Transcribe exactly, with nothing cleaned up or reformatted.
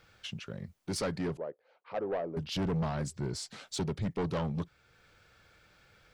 train. This idea of like, how do I legitimize this so that people don't look